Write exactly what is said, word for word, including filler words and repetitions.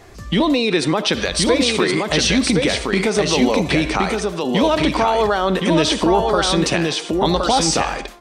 You'll need as much of that space free as, as you can get because of the low peak height. You'll have to crawl around in this four-person tent on the plus side.